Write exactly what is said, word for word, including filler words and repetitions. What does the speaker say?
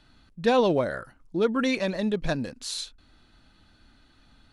Delaware, Liberty and Independence.